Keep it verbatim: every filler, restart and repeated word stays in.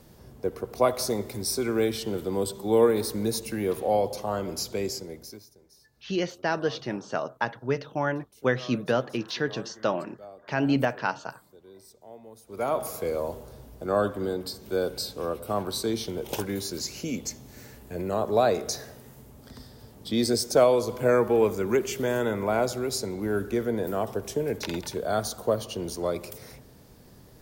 the perplexing consideration of the most glorious mystery of all time and space and existence. He established himself at Whithorn, where he built a church of stone, Candida Casa. That is almost without fail an argument that, or a conversation that produces heat and not light. Jesus tells a parable of the rich man and Lazarus, and we are given an opportunity to ask questions like,